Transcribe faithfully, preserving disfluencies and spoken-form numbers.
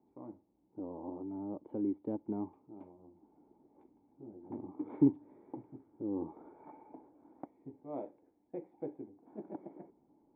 Fine. Oh no, Tilly's dead now. Oh. Oh. Oh. Right, expected.